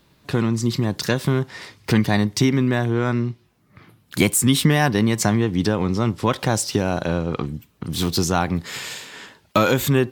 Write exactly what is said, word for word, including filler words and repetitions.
können uns nicht mehr treffen, können keine Themen mehr hören. Jetzt nicht mehr, denn jetzt haben wir wieder unseren Podcast hier äh, sozusagen eröffnet.